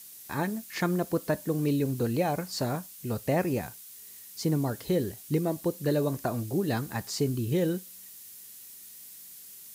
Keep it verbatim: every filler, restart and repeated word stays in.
an siyamnapu't tatlong milyong dolyar sa loterya. Sina Mark Hill, limamput dalawang taong gulang, at Cindy Hill,